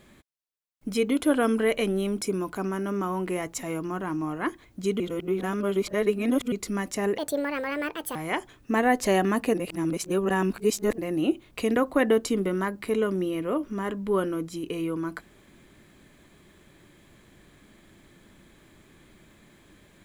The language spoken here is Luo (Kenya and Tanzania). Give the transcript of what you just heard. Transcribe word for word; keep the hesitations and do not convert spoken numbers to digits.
Ji duto romre e nyim timo kamano maonge achayo moro amora. Ji duto gino rit machal e tim moro amora mar achaya mar achaya makende kambe Euram Gisdondeni kendo kwedo timbe mag kelo miero mar buono ji e yo mak